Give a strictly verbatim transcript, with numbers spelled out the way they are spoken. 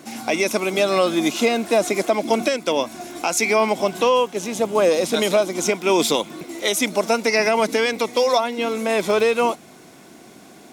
Ayer se premiaron los dirigentes, así que estamos contentos. Así que vamos con todo, que sí se puede. Esa Gracias. Es mi frase que siempre uso. Es importante que hagamos este evento todos los años en el mes de febrero.